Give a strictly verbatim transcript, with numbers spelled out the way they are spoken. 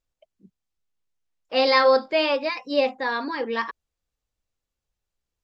en la botella y estaba amueblada